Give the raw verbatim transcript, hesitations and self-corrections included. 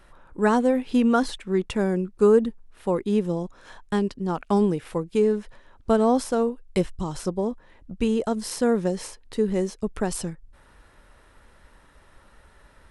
Rather, he must return good for evil, and not only forgive, but also, if possible, be of service to his oppressor.